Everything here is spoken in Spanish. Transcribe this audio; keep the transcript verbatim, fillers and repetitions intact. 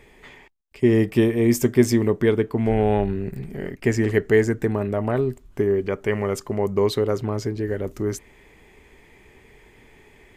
Que, que he visto que si uno pierde como, mm, eh, que si el G P S te manda mal, te, ya te demoras como dos horas más en llegar a tu destino.